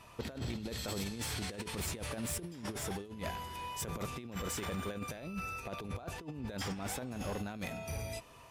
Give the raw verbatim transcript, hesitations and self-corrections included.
Hutan Imlek tahun ini sudah dipersiapkan seminggu sebelumnya, seperti membersihkan kelenteng, patung-patung, dan pemasangan ornamen.